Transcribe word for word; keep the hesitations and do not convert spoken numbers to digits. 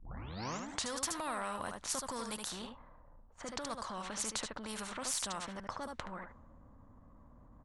Till tomorrow at Sokolniki, said Dolokhov as he took leave of Rostov in the club port.